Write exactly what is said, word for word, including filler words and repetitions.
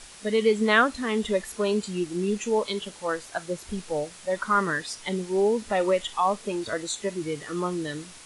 But it is now time to explain to you the mutual intercourse of this people, their commerce, and the rules by which all things are distributed among them.